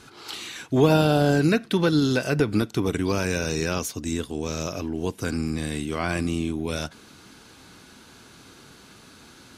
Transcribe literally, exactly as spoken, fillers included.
ونكتب الأدب، نكتب الرواية يا صديق، والوطن يعاني و